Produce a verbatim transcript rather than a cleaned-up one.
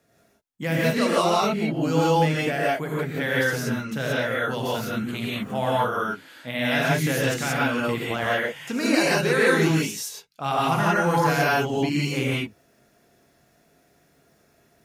Yeah, I think a lot of people will make that quick comparison to Eric Wilson being Harvard, and as you said, it's kind of an okay player. To me, at the very least, uh, Hunter Nourzad will be a